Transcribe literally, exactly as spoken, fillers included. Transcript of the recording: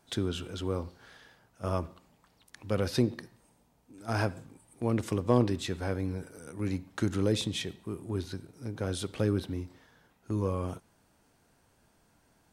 too as, as well. Uh, but I think I have wonderful advantage of having a really good relationship w- with the guys that play with me, who are